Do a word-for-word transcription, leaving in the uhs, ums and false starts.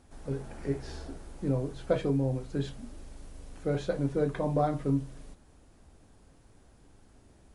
But it's, you know, special moments. This first, second and third combine from